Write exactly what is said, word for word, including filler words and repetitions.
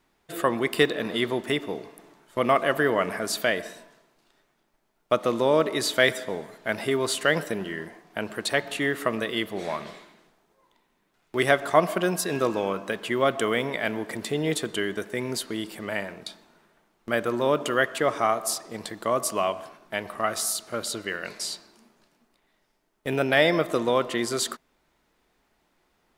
from wicked and evil people, for not everyone has faith. But the Lord is faithful, and he will strengthen you and protect you from the evil one. We have confidence in the Lord that you are doing and will continue to do the things we command. May the Lord direct your hearts into God's love and Christ's perseverance. In the name of the Lord Jesus Christ,